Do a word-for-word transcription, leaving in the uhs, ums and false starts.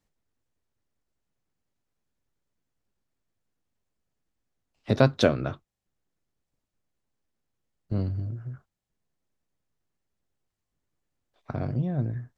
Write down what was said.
へたっちゃうんだ。うん。あ、いやね。